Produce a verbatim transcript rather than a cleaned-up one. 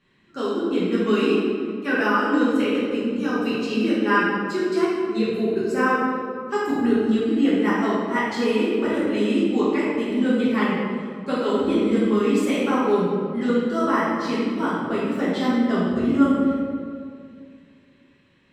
cậu tốt nghiệp năm mới. Theo đó, lương sẽ được tính theo vị trí việc làm, chức trách, nhiệm vụ được giao, khắc phục được những điểm lạc hậu, hạn chế, bất hợp lý của cách tính lương hiện hành. Cơ cấu tiền lương mới sẽ bao gồm lương cơ bản chiếm khoảng bảy mươi phần trăm tổng quỹ lương,